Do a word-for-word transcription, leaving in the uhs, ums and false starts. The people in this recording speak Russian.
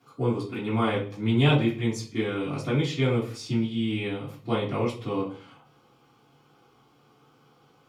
он воспринимает меня, да и, в принципе, остальных членов семьи в плане того, что